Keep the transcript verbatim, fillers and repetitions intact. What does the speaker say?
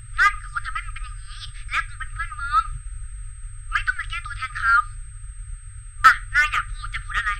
นั่นคือคนทำให้มันเป็นอย่างนี้และกูเป็นเพื่อนมึงไม่ต้องมาแก้ตัวแทนเขาอ่ะน่าอยากพูดจะพูดอะไร